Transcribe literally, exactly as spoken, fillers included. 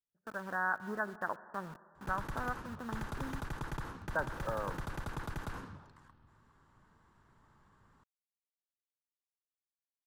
Ve hra viralita obsahu. Zaostává v tomto mainstream? Tak uh,